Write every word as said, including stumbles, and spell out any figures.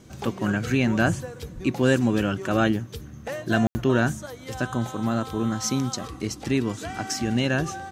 con las riendas y poder mover al caballo. La montura está conformada por una cincha, estribos, accioneras